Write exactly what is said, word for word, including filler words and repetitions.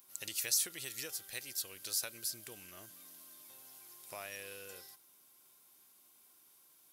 Ja, die Quest führt mich jetzt wieder zu Patty zurück. Das ist halt ein bisschen dumm, ne? Weil...